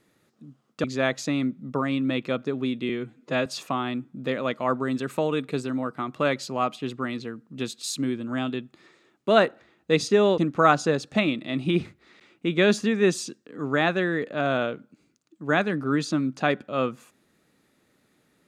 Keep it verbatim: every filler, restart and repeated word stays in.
the exact same brain makeup that we do. That's fine. They're like, our brains are folded because they're more complex. Lobsters' brains are just smooth and rounded, but they still can process pain. And he he goes through this rather uh, rather gruesome type of